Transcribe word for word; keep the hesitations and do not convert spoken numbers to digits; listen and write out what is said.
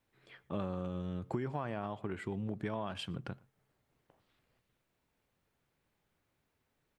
呃，规划呀，或者说目标啊什么的。